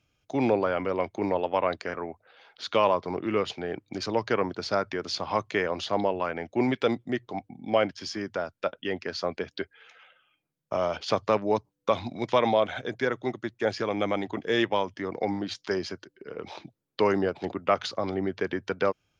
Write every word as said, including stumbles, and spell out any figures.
kunnolla ja meillä on kunnolla varainkeruu skaalautunut ylös, niin, niin se lokero, mitä säätiö tässä hakee, on samanlainen kuin mitä Mikko mainitsi siitä, että Jenkeissä on tehty ää, sata vuotta, mutta varmaan en tiedä kuinka pitkään siellä on nämä niin kuin ei-valtion omisteiset ää, toimijat, niin kuin Dax Unlimitedit ja